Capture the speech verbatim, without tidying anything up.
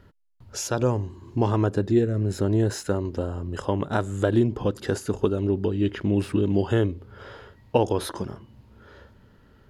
سلام، محمد علی رمضانی هستم و میخوام اولین پادکست خودم رو با یک موضوع مهم آغاز کنم.